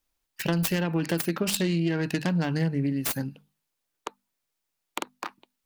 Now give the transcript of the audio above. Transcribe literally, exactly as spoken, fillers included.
Frantziara bueltatzeko sei hilabetetan lanean ibili zen.